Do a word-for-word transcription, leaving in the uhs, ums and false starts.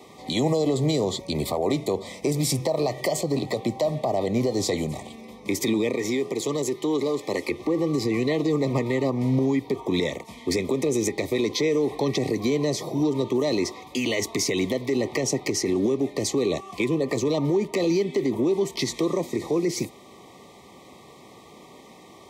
Y uno de los míos, y mi favorito, es visitar la casa del capitán para venir a desayunar. Este lugar recibe personas de todos lados para que puedan desayunar de una manera muy peculiar. Pues encuentras desde café lechero, conchas rellenas, jugos naturales y la especialidad de la casa, que es el huevo cazuela, que es una cazuela muy caliente de huevos, chistorra, frijoles y